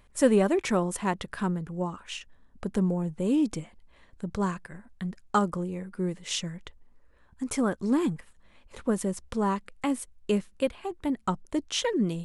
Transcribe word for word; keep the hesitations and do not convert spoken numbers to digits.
So the other trolls had to come and wash, but the more they did, the blacker and uglier grew the shirt, until at length it was as black as if it had been up the chimney.